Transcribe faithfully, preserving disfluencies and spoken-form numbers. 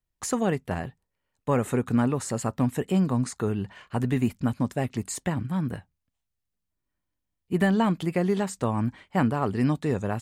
också varit där, bara för att kunna låtsas att de för en gångs skull hade bevittnat något verkligt spännande. I den lantliga lilla stan hände aldrig något överraskande.